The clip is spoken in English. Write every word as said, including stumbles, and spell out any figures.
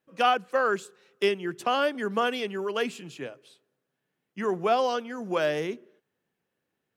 God first in your time, your money, and your relationships, you're well on your way